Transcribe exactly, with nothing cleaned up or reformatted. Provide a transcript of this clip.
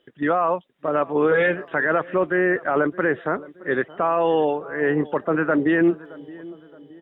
privados para poder sacar a flote a la empresa. El Estado es importante también